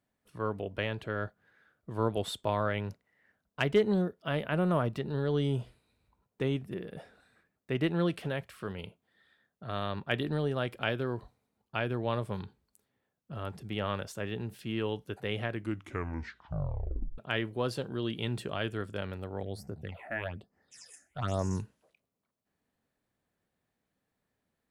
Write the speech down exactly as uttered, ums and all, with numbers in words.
verbal banter, verbal sparring. I didn't, I, I don't know, I didn't really, they, they didn't really connect for me. Um, I didn't really like either, either one of them, uh, to be honest. I didn't feel that they had a good chemistry. I wasn't really into either of them in the roles that they had. Um,